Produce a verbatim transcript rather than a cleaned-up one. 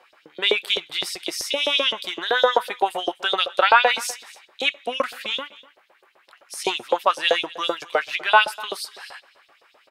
meio que disse que sim, que não, ficou voltando atrás. E por fim, sim, vamos fazer aí um plano de corte de gastos.